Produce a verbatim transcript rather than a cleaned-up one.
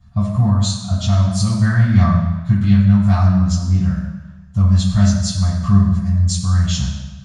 Of course, a child so very young could be of no value as a leader, though his presence might prove an inspiration.